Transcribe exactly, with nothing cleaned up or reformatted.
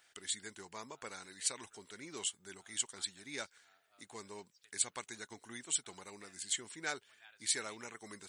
presidente Obama para analizar los contenidos de lo que hizo Cancillería y cuando esa parte haya concluido se tomará una decisión final y se hará una recomendación